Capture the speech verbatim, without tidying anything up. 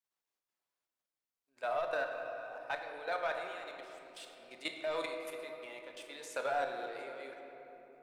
لا ده حاجه، ولا وبعدين يعني مش مش جديد قوي فكره، يعني كانش فيه لسه بقى الاي اي